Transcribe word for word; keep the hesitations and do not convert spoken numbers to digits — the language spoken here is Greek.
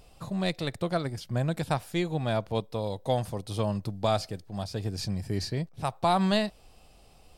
Έχουμε εκλεκτό καλεσμένο και θα φύγουμε από το comfort zone του μπάσκετ που μας έχετε συνηθίσει. Θα πάμε